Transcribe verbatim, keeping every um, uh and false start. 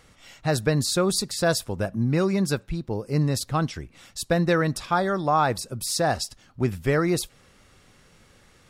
has been so successful that millions of people in this country spend their entire lives obsessed with various